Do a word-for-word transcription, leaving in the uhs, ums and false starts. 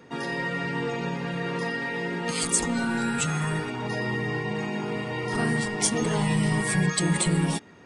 It's murder. What did I ever do to you?